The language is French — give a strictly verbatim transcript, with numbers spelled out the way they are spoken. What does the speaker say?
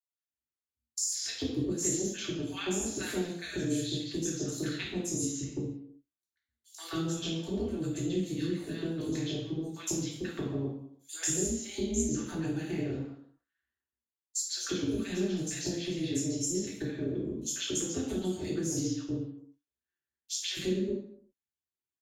Ce qui je crois savent que je suis une personne très mobilisée. On a rejoint le domaine du livre d'engagement politique, même si c'est quand même réel. Ce que je pourrais ajouter chez les journalistes, c'est que je ne peux pas vraiment égoïsme. Je fais